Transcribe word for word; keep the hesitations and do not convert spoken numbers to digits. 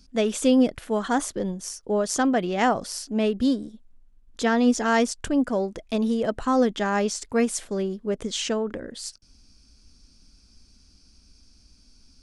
They sing it for husbands or somebody else, maybe." Johnny's eyes twinkled, and he apologized gracefully with his shoulders.